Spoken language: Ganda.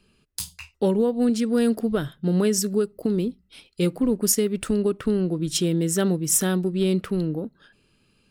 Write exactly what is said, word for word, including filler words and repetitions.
Olw'obungi bw'enkuba mu mwezi gw'ekkumi ekulukusa ebitungotungo bikyemeza mu bisambu by'entungo